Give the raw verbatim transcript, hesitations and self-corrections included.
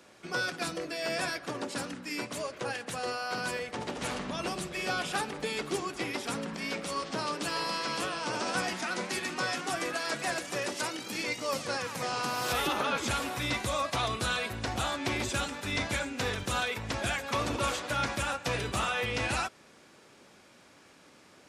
মা কান্দে এখন শান্তি কোথায় পাই, কলম দিয়া শান্তি খুঁজি শান্তি কোথাও নাই, শান্তির মায়ের বইরা গেছে শান্তি কোথায় পাই, শান্তি কোথাও নাই, আমি শান্তি কেমনে পাই, এখন দশ টাকাতে ভাই।